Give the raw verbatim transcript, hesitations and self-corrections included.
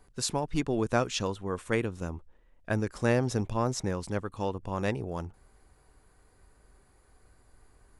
The small people without shells were afraid of them, and the clams and pond snails never called upon anyone.